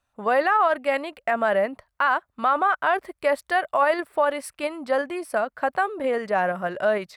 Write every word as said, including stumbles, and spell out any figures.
Voila organic amaranth आ Mamaearth castor oil for skin जल्दीसँ खतम भेल जा रहल अछि।